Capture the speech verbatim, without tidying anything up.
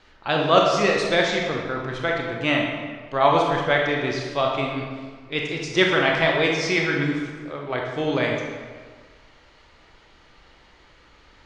I love to see that, especially from her perspective. Again, Bravo's perspective is fucking, it, it's different. I can't wait to see her new, like, full length.